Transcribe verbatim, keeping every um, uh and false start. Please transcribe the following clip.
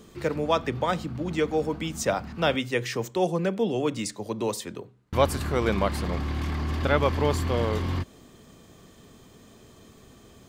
кермувати багі будь-якого бійця, навіть якщо в того не було водійського досвіду. двадцять хвилин максимум. Треба просто